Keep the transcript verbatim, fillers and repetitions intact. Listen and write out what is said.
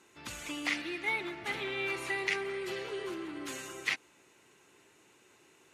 तेरे दर पर सनम